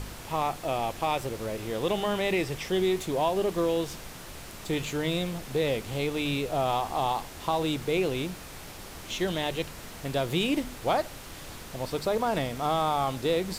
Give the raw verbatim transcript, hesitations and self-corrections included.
po uh, positive right here. Little Mermaid is a tribute to all little girls to dream big. Haley, uh, uh, Holly Bailey, Sheer Magic, and David, what? Almost looks like my name. Um, Diggs,